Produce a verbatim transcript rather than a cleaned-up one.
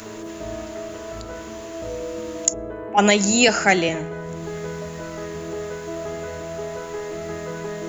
Понаехали.